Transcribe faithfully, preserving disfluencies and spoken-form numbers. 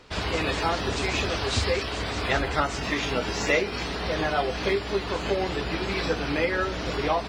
in the Constitution of the state and the Constitution of the state, and that I will faithfully perform the duties of the mayor of the office